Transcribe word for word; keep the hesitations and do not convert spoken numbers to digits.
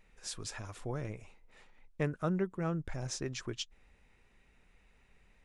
This was halfway. An underground passage which